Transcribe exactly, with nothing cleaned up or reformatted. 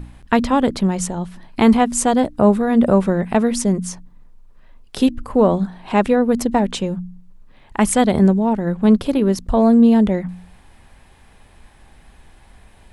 I taught it to myself, and have said it over and over ever since. Keep cool, have your wits about you. I said it in the water when Kitty was pulling me under.